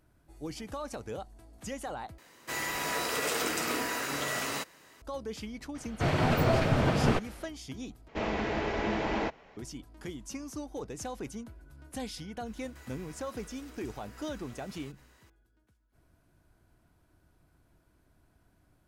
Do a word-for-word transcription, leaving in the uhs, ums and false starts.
我是高晓德，接下来，高德十一出行奖十一分十亿，游戏可以轻松获得消费金，在十一当天能用消费金兑换各种奖品。